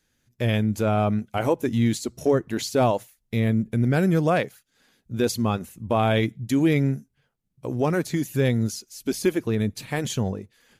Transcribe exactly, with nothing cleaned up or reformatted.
And um, I hope that you support yourself and, and the men in your life this month by doing one or two things specifically and intentionally